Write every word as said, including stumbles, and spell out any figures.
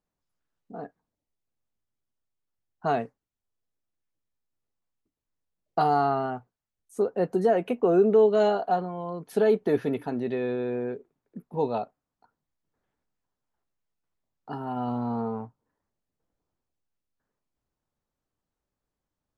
はい。はい。ああ、そう、えっと、じゃあ結構運動が、あの、辛いというふうに感じる方が、ああ、